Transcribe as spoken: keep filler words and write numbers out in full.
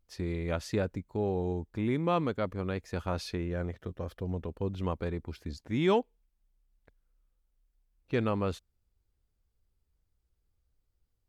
έτσι, ασιατικό κλίμα, με κάποιον να έχει ξεχάσει ανοιχτό το αυτόματο πόντισμα περίπου στις δύο και να μας